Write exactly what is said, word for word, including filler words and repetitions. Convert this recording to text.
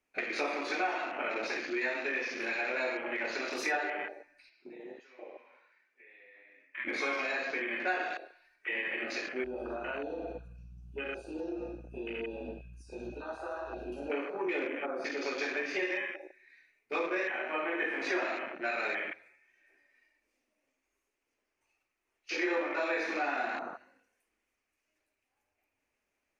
empezó a funcionar para los estudiantes de la carrera de comunicación social. De hecho, eh, empezó de manera experimental eh, en los estudios de la radio. Y recién eh, se retrasa el primero de julio de mil novecientos ochenta y siete, donde actualmente funciona la radio. Yo quiero contarles una,